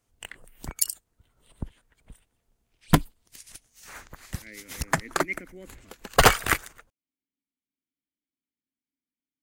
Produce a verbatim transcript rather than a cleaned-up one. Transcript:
ايوه ايوه الدنيا كانت واضحه.